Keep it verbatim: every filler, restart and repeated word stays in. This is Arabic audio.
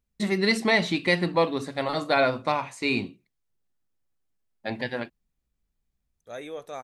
يوسف ادريس ماشي كاتب برضه، بس كان قصدي على طه حسين. كان كاتب. ايوه طه